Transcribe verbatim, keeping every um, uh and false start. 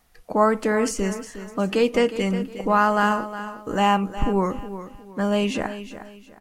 Quarters is located in Kuala Lumpur, Malaysia.